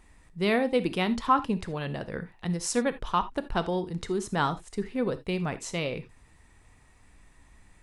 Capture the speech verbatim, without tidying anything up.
There they began talking to one another, and the servant popped the pebble into his mouth to hear what they might say.